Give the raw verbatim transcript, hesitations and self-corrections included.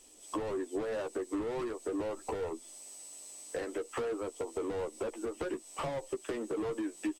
go is where the glory of the Lord goes and the presence of the Lord. That is a very powerful thing the Lord is